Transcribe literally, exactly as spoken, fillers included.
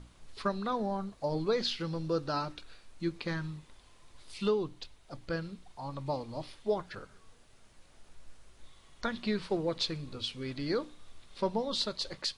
From now on, always remember that you can float a pen on a bowl of water. Thank you for watching this video. For more such experiments,